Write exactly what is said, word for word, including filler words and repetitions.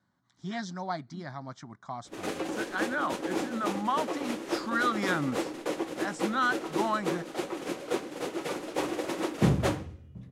He has no idea how much it would cost. I know. It's in the multi-trillions. That's not going to...